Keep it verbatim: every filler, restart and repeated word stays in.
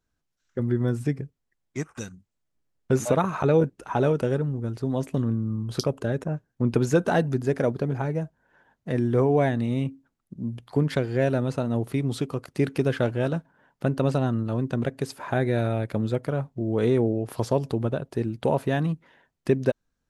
كان بيمزجها. جدا. لا الصراحة لا. حلاوة حلاوة أغاني أم كلثوم أصلا والموسيقى بتاعتها، وأنت بالذات قاعد بتذاكر أو بتعمل حاجة، اللي هو يعني إيه، بتكون شغالة مثلا أو في موسيقى كتير كده شغالة. فأنت مثلا لو أنت مركز في حاجة كمذاكرة وإيه وفصلت وبدأت تقف يعني، تبدأ